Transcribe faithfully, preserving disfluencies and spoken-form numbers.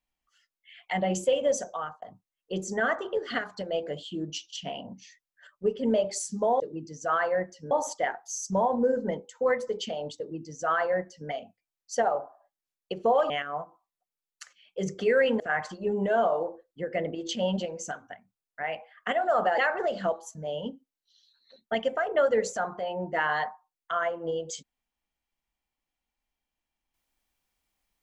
And I say this often, it's not that you have to make a huge change. We can make small that we desire to small steps, small movement towards the change that we desire to make. So if all now is gearing the fact that you know you're going to be changing something, right? I don't know about that really helps me. Like if I know there's something that I need to